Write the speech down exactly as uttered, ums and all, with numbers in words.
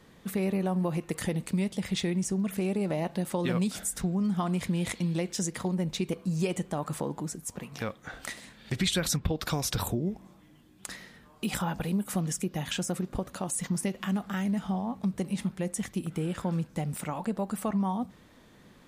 Ferien lang, die hätten können gemütliche, schöne Sommerferien werden, voller ja. Nichtstun, habe ich mich in letzter Sekunde entschieden, jeden Tag eine Folge rauszubringen. Ja. Wie bist du eigentlich zum Podcast gekommen? Ich habe aber immer gefunden, es gibt eigentlich schon so viele Podcasts, ich muss nicht auch noch einen haben. Und dann ist mir plötzlich die Idee gekommen mit dem Fragebogenformat.